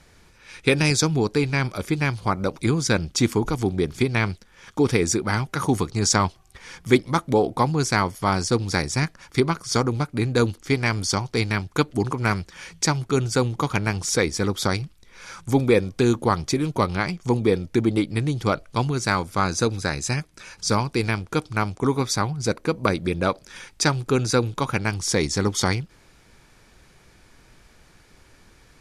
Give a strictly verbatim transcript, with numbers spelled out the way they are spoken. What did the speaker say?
Hiện nay, gió mùa Tây Nam ở phía Nam hoạt động yếu dần, chi phối các vùng biển phía Nam. Cụ thể dự báo các khu vực như sau. Vịnh Bắc Bộ có mưa rào và dông rải rác, phía Bắc gió Đông Bắc đến Đông, phía Nam gió Tây Nam cấp bốn, cấp năm. Trong cơn dông có khả năng xảy ra lốc xoáy. Vùng biển từ Quảng Trị đến Quảng Ngãi, vùng biển từ Bình Định đến Ninh Thuận có mưa rào và dông rải rác, gió Tây Nam cấp năm, có lúc cấp sáu, giật cấp bảy biển động. Trong cơn dông có khả năng xảy ra lốc xoáy.